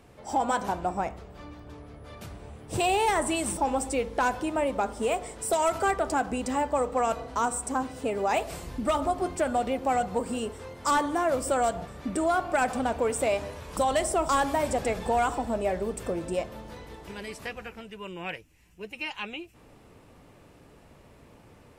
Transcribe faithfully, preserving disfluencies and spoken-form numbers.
সমাধান নহয়। সেয়ে আজি সমষ্টিৰ টাকিমাৰীবাসীয়ে চৰকাৰ তথা বিধায়কৰ ওপৰত আস্থা হেৰুৱাই ব্ৰহ্মপুত্ৰ নদীৰ পাৰত বহি আল্লাহৰ ওচৰত দুৱা প্ৰাৰ্থনা কৰিছে জলেশ্বৰ আল্লাই যাতে গৰা খহনীয়া ৰোধ কৰি দিয়ে। মানে স্থায়ী প্ৰটেকশ্যন দিব নোৱাৰে, গতিকে আমি